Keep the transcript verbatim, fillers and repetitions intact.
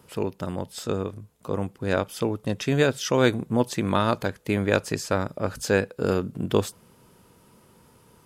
absolútna moc korumpuje absolútne. Čím viac človek moci má, tak tým viac sa chce dostať